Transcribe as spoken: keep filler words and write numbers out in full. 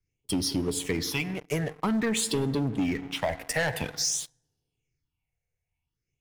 he was facing in understanding the Tractatus.